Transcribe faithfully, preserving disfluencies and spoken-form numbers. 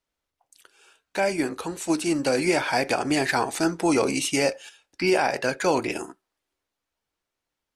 该陨坑附近的月海表面上分布有一些低矮的皱岭。